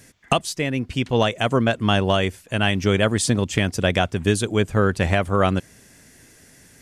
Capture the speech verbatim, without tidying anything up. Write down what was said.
upstanding people I ever met in my life, and I enjoyed every single chance that I got to visit with her, to have her on the